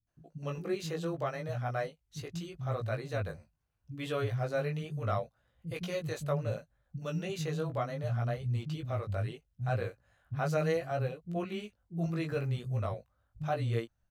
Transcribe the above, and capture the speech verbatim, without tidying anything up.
मोनब्रै सेजौ बानायनो हानाय सेथि भारतआरि जादों। बिजय हाजारेनि उनाव एखे टेस्टआवनो मोननै सेजौ बानायनो हानाय नैथि भारतआरि आरो हाजारे आरो प'लि उमरिगोरनि उनाव फारियै